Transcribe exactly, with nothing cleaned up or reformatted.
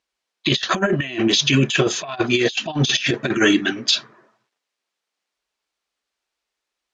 His current name is due to a five-year sponsorship agreement.